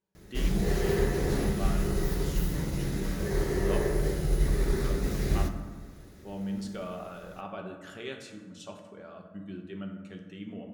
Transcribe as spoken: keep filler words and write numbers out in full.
Det var hvor mennesker arbejdede kreativt med software og byggede det, man kaldte demoer